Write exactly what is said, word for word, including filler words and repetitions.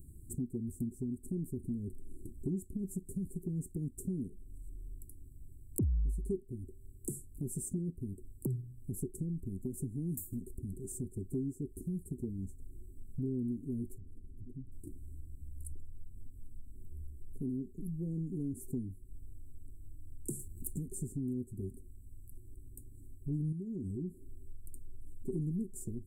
Take anything from conflict mode. These pads are categorized by type. That's a kick pad. That's a snare pad. That's a tom pad. That's a hi-hat pad, et cetera. These are categorized. More on that later. Okay. And one last thing. Accessing the alphabet. We know that in the mixer